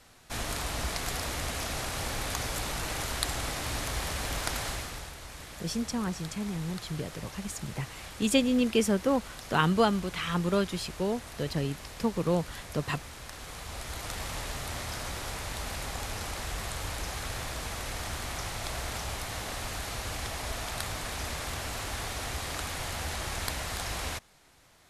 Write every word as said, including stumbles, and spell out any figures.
신청하신 찬양은 준비하도록 하겠습니다. 이재진님께서도 또 안부 안부 다 물어주시고 또 저희 톡으로 또 밥